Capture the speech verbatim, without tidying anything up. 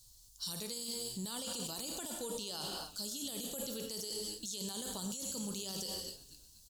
அடடே, நாளைக்கு வரைபட போட்டியா? கையில் அடிபட்டு விட்டது, என்னால பங்கேற்க முடியாது.